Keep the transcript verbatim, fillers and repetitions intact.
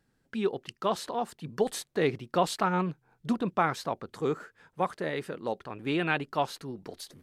Pier op die kast af, die botst tegen die kast aan, doet een paar stappen terug, wacht even, loopt dan weer naar die kast toe, botst